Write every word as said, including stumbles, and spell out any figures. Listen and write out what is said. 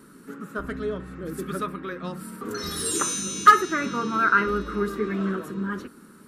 Specifically us. No, Specifically us. As a fairy godmother, I will of course be bringing lots of magic.